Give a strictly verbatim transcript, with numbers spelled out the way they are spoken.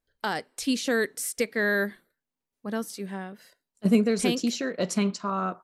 uh, t-shirt, sticker. What else do you have? I think there's tank. a t-shirt, a tank top,